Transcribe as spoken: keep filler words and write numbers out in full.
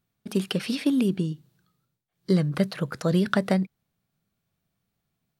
الكفيف الليبي لم تترك طريقة